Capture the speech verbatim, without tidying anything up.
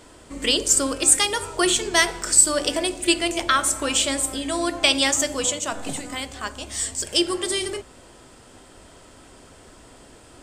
Great. So it's kind of question bank. So এখানে frequently asked questions, you know, ten years এর question সব কিছু এখানে থাকে. So এই বুকটা যদি তুমি